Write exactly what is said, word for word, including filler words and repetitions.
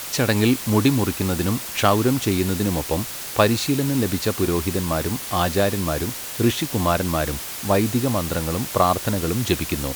ചടങ്ങിൽ മുടി മുറിക്കുന്നതിനും ക്ഷൗരം ചെയ്യുന്നതിനുമൊപ്പം പരിശീലനം ലഭിച്ച പുരോഹിതന്മാരും ആചാര്യന്മാരും ഋഷികുമാരന്മാരും വൈദിക മന്ത്രങ്ങളും പ്രാർത്ഥനകളും ജപിക്കുന്നു.